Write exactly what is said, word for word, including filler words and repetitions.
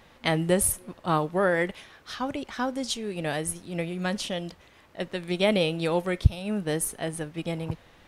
and this uh, word. How did how did you you know as you know you mentioned at the beginning you overcame this as a beginning